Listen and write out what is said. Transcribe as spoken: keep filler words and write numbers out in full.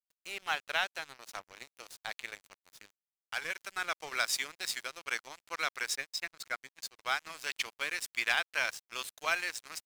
y maltratan a los abuelitos. Aquí la información. Alertan a la población de Ciudad Obregón por la presencia en los camiones urbanos de choferes piratas, los cuales no